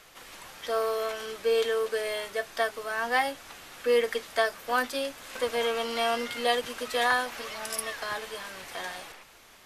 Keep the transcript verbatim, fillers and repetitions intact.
तो वे लोग जब तक वहाँ गए पेड़ के तक पहुँचे तो फिर मैंने उनकी लड़की को चढ़ाया, फिर मैंने निकाल के हमें चढ़ाया।